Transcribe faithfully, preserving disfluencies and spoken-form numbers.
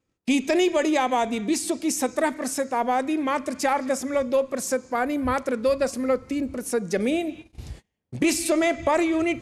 कि इतनी बड़ी आबादी, विश्व की सत्रह प्रतिशत आबादी, मात्र चार दशमलव दो प्रतिशत पानी, मात्र दो दशमलव तीन प्रतिशत जमीन, विश्व में पर यूनिट